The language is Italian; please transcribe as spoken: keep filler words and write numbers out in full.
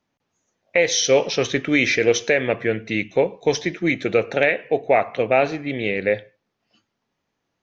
Esso sostituisce lo stemma più antico, costituito da tre o quattro vasi di miele.